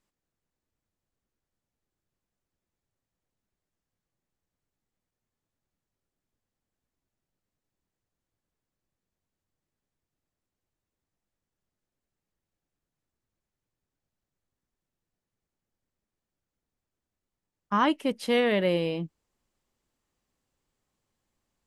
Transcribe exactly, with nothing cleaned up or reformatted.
Ay, qué chévere.